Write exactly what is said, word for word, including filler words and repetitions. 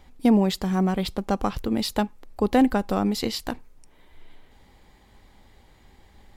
ja muista hämäristä tapahtumista, kuten katoamisista.